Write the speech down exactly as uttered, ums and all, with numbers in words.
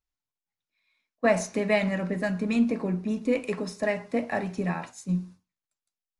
Queste vennero pesantemente colpite e costrette a ritirarsi.